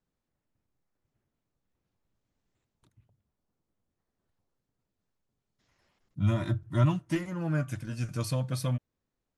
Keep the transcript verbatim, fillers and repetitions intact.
Não, eu eu não tenho no momento, acredita? Eu sou uma pessoa